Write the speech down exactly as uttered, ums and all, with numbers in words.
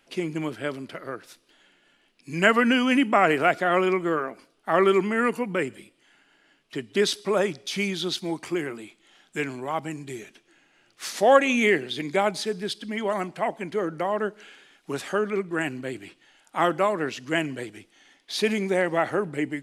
Kingdom of heaven to earth. Never knew anybody like our little girl, our little miracle baby, to display Jesus more clearly than Robin did. Forty years, and God said this to me while I'm talking to her daughter with her little grandbaby, our daughter's grandbaby, sitting there by her baby